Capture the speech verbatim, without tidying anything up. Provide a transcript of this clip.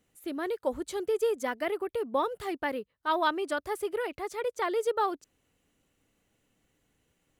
ସେମାନେ କହୁଛନ୍ତି ଯେ ଏ ଜାଗାରେ ଗୋଟେ ବମ୍ ଥାଇପାରେ, ଆଉ ଆମେ ଯଥାଶୀଘ୍ର ଏଠା ଛାଡ଼ି ଚାଲିଯିବା ଉଚିତ ।